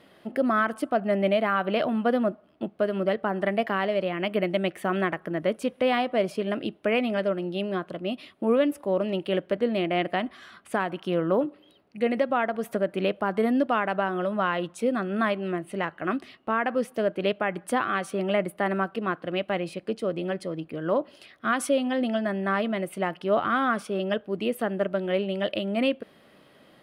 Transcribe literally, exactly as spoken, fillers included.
നമുക്ക് മാർച്ച് പതിനൊന്നിന് രാവിലെ ഒമ്പത് മുപ്പത് മുതൽ പന്ത്രണ്ട് കാല് വരെയാണ് ഗണിതം എക്സാം നടക്കുന്നത്. ചിട്ടയായ പരിശീലനം ഇപ്പോഴേ നിങ്ങൾ തുടങ്ങിയെങ്കിൽ മാത്രമേ മുഴുവൻ സ്കോറും നിങ്ങൾക്ക് എളുപ്പത്തിൽ നേടിയെടുക്കാൻ സാധിക്കുകയുള്ളൂ. ഗണിത പാഠപുസ്തകത്തിലെ പതിനൊന്ന് പാഠഭാഗങ്ങളും വായിച്ച് നന്നായി മനസ്സിലാക്കണം. പാഠപുസ്തകത്തിലെ പഠിച്ച ആശയങ്ങളെ അടിസ്ഥാനമാക്കി മാത്രമേ പരീക്ഷയ്ക്ക് ചോദ്യങ്ങൾ ചോദിക്കുകയുള്ളൂ. ആശയങ്ങൾ നിങ്ങൾ നന്നായി മനസ്സിലാക്കിയോ ആ ആശയങ്ങൾ പുതിയ സന്ദർഭങ്ങളിൽ നിങ്ങൾ എങ്ങനെ